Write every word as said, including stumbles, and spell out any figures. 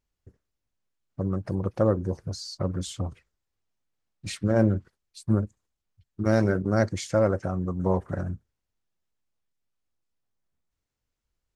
طب ما انت مرتبك بيخلص قبل الشهر. اشمعنى اشمعنى اشمعنى دماغك اشتغلت عند الباقة يعني؟